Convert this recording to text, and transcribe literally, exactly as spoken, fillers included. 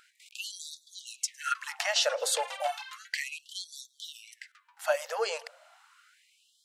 application cusub oo faa'iidooyin